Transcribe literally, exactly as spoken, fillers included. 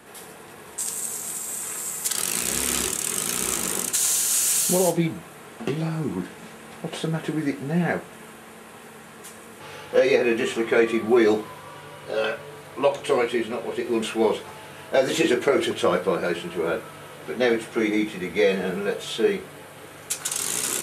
Well, I'll be blowed. What's the matter with it now? Uh, you had a dislocated wheel. Uh, Loctite is not what it once was. Uh, this is a prototype, I hasten to add. But now it's preheated again, and let's see.